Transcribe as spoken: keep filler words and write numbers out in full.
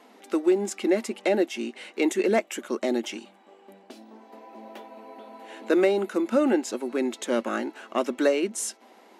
the wind's kinetic energy into electrical energy. The main components of a wind turbine are the blades,